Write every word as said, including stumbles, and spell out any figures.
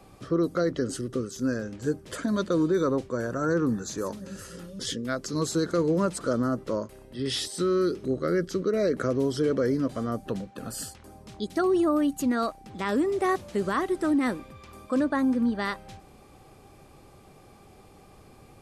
フル回転するとですね、絶対また腕がどっかやられるんですよ。しがつの末かごがつかなと、実質ごかげつぐらい稼働すればいいのかなと思ってます。伊藤洋一のラウンドアップワールドナウ。この番組は